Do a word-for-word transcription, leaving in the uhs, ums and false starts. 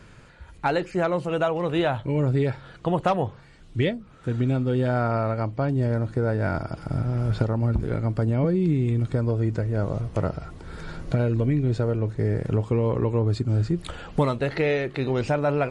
Alexis Alonso, ¿qué tal? Buenos días. Muy buenos días. ¿Cómo estamos? Bien, terminando ya la campaña, que nos queda ya, cerramos la campaña hoy y nos quedan dos días ya para, para el domingo y saber lo que, lo que, lo, lo que los vecinos deciden. Bueno, antes que, que comenzar, dar la